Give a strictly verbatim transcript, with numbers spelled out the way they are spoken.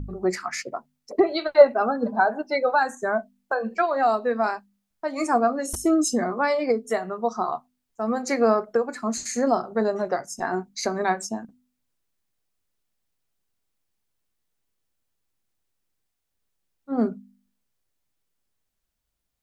都会尝试的，因为咱们女孩子这个外形很重要，对吧？它影响咱们的心情，万一给剪得不好，咱们这个得不偿失了。为了那点钱，省那点钱。嗯